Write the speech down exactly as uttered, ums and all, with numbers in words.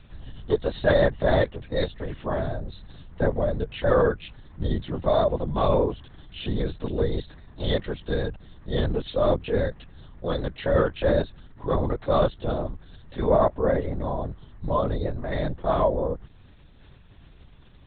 It's a sad fact of history, friends, that when the church needs revival the most, she is the least interested in the subject. When the church has grown accustomed to operating on money and manpower,